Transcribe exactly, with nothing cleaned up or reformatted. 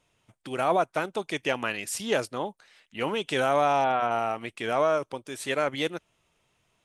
duraba tanto que te amanecías, ¿no? Yo me quedaba, me quedaba, ponte si era viernes.